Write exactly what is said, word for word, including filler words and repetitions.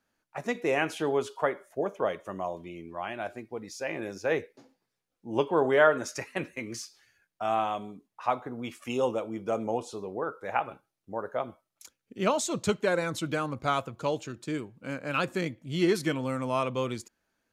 I think the answer was quite forthright from Allvin, Ryan. I think what he's saying is, hey, look where we are in the standings. Um, how could we feel that we've done most of the work? They haven't. More to come. He also took that answer down the path of culture too. And, and I think he is going to learn a lot about his